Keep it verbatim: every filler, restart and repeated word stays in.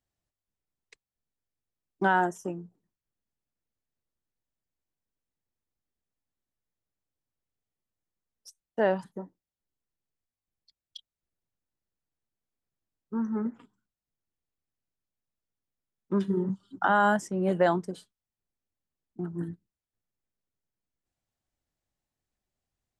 Ah, sim. Certo. Uhum. Uhum. Ah, sim, eventos. Uhum.